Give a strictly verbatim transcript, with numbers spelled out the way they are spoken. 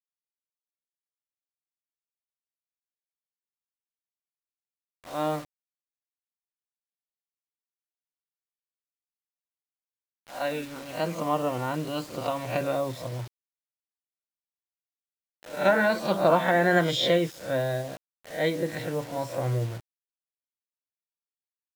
اه. ايوه اكلت مرة من عنده يا اسطى، طعمه حلو اوي بصراحة. انا يا اسطى بصراحة يعني انا مش شايف آه، اي بيتزا حلوة في مصر عموما.